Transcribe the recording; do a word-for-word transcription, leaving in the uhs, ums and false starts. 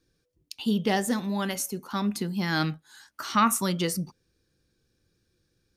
He doesn't want us to come to him constantly just